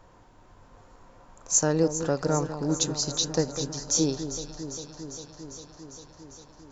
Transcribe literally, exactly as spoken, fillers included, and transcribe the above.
салют программку учимся читать для детей